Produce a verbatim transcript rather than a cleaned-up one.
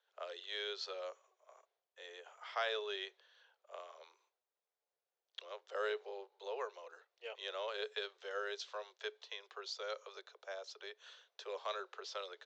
uh, use a, a highly um, well, variable blower motor. Yeah. You know, it, it varies from fifteen percent of the capacity to one hundred percent of the